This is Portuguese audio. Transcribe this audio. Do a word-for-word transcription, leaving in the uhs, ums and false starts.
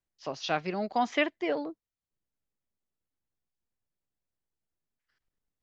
Só se já viram um concerto dele.